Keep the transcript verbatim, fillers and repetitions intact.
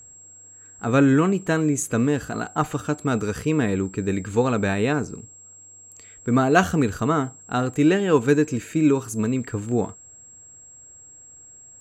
אבל לא ניתן להסתמך על אף אחת מהדרכים האלו כדי לגבור על הבעיה הזו. במהלך המלחמה, הארטילריה עובדת לפי לוח זמנים קבוע.